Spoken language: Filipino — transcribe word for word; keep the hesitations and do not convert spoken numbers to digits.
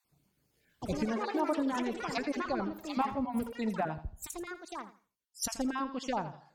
Pag sinasabi ko ng nanay, kasi ikaw, samahan ko magtinda. Sasamahan ko siya. Sasamahan ko siya.